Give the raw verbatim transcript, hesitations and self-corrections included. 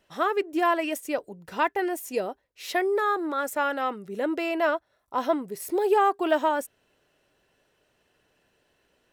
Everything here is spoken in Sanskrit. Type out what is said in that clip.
महाविद्यालयस्य उद्घाटनस्य षण्णां मासानां विलम्बेन अहं विस्मयाकुलः अस्मि।